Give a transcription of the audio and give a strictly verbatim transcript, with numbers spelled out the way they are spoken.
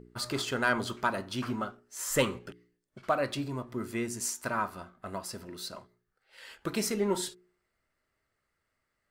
nós questionarmos o paradigma sempre. O paradigma, por vezes, trava a nossa evolução. Porque se ele nos